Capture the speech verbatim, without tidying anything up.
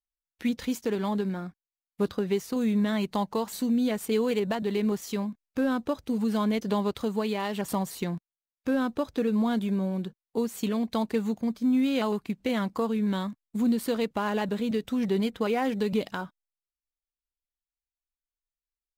Puis triste le lendemain. Votre vaisseau humain est encore soumis à ces hauts et les bas de l'émotion, peu importe où vous en êtes dans votre voyage ascension. Peu importe le moins du monde, aussi longtemps que vous continuez à occuper un corps humain, vous ne serez pas à l'abri de touches de nettoyage de Gaïa.